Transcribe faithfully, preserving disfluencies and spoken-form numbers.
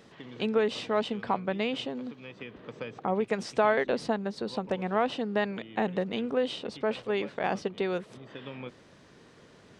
English-Russian combination. Uh, we can start a sentence with something in Russian, then end in English, especially if it has to do with